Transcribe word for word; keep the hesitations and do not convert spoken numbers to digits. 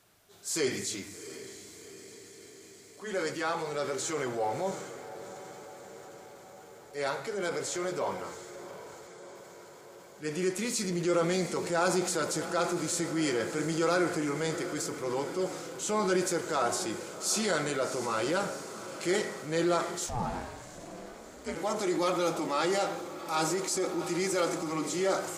sedici. Qui la vediamo nella versione uomo e anche nella versione donna. Le direttrici di miglioramento che ASICS ha cercato di seguire per migliorare ulteriormente questo prodotto sono da ricercarsi sia nella tomaia che nella suola. Per quanto riguarda la tomaia, ASICS utilizza la tecnologia